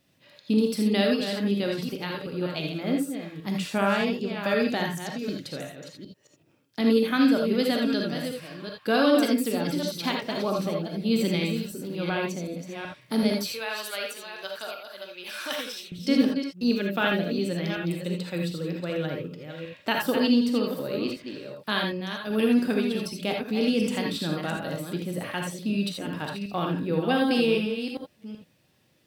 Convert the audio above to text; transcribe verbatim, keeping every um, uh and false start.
You need to know each time you go into the app what your aim is and try your very best to keep to it. I mean, hands up, who has ever done this? Go onto Instagram to just check that one thing, that username for something you're writing, and then two hours later you look up and you realise you didn't even find that username and you've been totally waylaid. That's what we need to avoid, and I want to encourage you to get really intentional about this because it has a huge impact on your well-being.